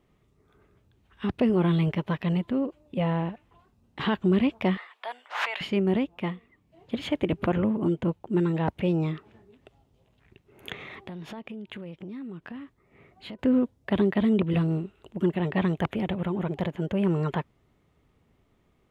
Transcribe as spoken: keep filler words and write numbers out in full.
apa yang orang lain katakan itu ya hak mereka dan versi mereka. Jadi saya tidak perlu untuk menanggapinya. Dan saking cueknya, maka saya tuh kadang-kadang dibilang, bukan kadang-kadang, tapi ada orang-orang tertentu yang mengatakan